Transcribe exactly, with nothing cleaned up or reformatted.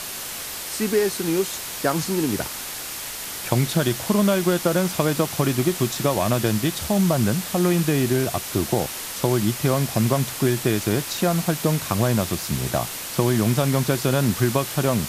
씨비에스 뉴스 양승길입니다. 경찰이 코로나십구에 따른 사회적 거리두기 조치가 완화된 뒤 처음 맞는 할로윈 데이를 앞두고 서울 이태원 관광특구 일대에서의 치안 활동 강화에 나섰습니다. 서울 용산경찰서는 불법 촬영,